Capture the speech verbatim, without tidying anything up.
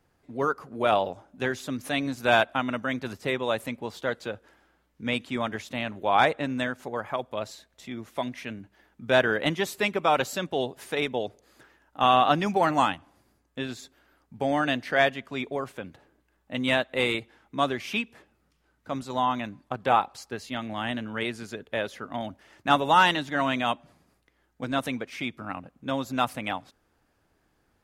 work well. There's some things that I'm going to bring to the table I think will start to make you understand why, and therefore help us to function better. And just think about a simple fable. Uh, a newborn lion is born and tragically orphaned, and yet a mother sheep comes along and adopts this young lion and raises it as her own. Now the lion is growing up with nothing but sheep around it, knows nothing else.